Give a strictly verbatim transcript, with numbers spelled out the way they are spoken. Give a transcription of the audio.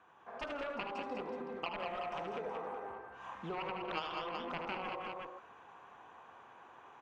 കർത്തവ്യ പത്രത്തിലും അവർ ധനികരാണ്. ലോകം കാണാനും കർത്താവ്